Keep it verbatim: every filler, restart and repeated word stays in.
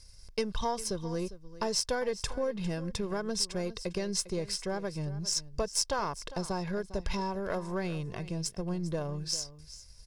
Impulsively, I started toward him to remonstrate against the extravagance, but stopped as I heard the patter of rain against the windows.